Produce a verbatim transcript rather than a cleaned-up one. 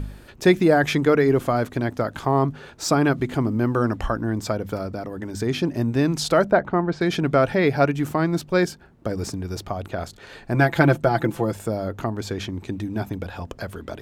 Take the action. Go to eight oh five connect dot com, sign up, become a member and a partner inside of uh, that organization, and then start that conversation about, hey, how did you find this place? By listening to this podcast. And that kind of back and forth uh, conversation can do nothing but help everybody.